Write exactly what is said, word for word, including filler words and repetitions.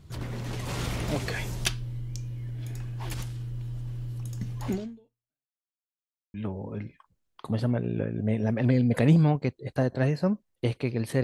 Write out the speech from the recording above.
Ok. Mundo. Lo, el, ¿cómo se llama? El, el me- la- el me- el mecanismo que está detrás de eso es que el cerebro